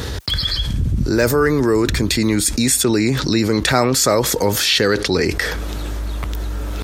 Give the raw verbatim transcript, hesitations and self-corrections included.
Levering Road continues easterly, leaving town south of Sherritt Lake.